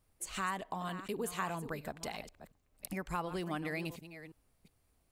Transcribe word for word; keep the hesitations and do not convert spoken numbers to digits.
had on, it was had on breakup day. You're probably wondering if you're